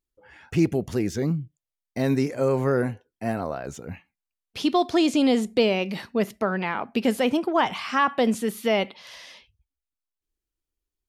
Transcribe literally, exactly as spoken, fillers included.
people-pleasing, and the over-analyzer. People-pleasing is big with burnout because I think what happens is that